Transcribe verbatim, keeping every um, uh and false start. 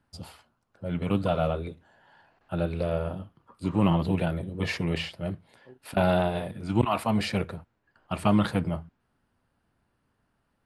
للأسف. اللي بيرد على على على الزبون على طول، يعني وش لوش، تمام. فالزبون قرفان من الشركة، قرفان من الخدمة.